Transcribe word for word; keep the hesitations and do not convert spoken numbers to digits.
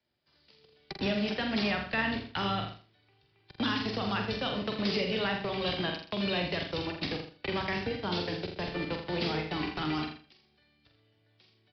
yang bisa menyiapkan uh, mahasiswa-mahasiswa untuk menjadi lifelong learner, pembelajar seumur hidup. Terima kasih, selamat dan sukses untuk U I Warisong. Selamat.